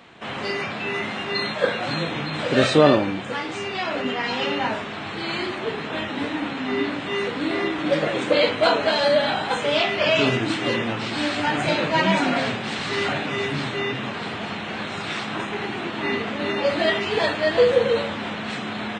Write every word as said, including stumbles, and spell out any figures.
రిస్వాన్